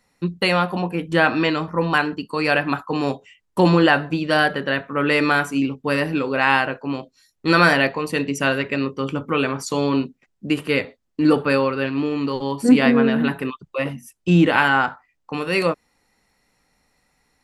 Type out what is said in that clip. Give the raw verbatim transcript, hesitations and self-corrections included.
un tema como que ya menos romántico y ahora es más como cómo la vida te trae problemas y los puedes lograr, como una manera de concientizar de que no todos los problemas son, dizque, lo peor del mundo, si hay maneras en Ujú. las que no te puedes ir a, como te digo,